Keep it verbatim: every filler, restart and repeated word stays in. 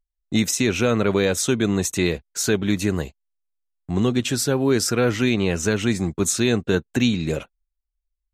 и все жанровые особенности соблюдены. Многочасовое сражение за жизнь пациента – триллер.